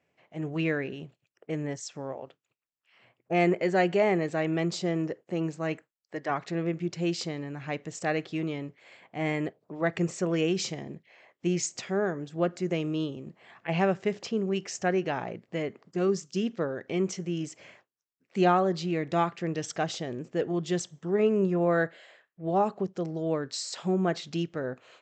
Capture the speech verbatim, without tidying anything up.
and weary in this world. And as again, as I mentioned, things like the doctrine of imputation and the hypostatic union and reconciliation, these terms, what do they mean? I have a fifteen-week study guide that goes deeper into these theology or doctrine discussions that will just bring your walk with the Lord so much deeper